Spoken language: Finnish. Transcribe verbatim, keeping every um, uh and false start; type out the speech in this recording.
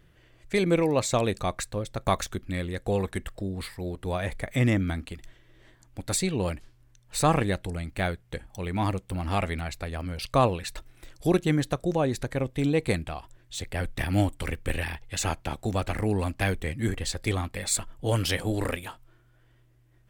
Filmirullassa oli kaksitoista, kaksikymmentäneljä, kolmekymmentäkuusi ruutua, ehkä enemmänkin, mutta silloin sarjatulen käyttö oli mahdottoman harvinaista ja myös kallista. Hurjimmista kuvaajista kerrottiin legendaa. Se käyttää moottoriperää ja saattaa kuvata rullan täyteen yhdessä tilanteessa. On se hurja.